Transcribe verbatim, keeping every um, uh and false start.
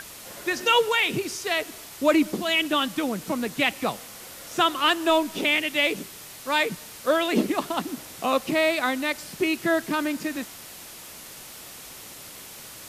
There's no way he said what he planned on doing from the get-go. Some unknown candidate, right? Early on. Okay, our next speaker coming to the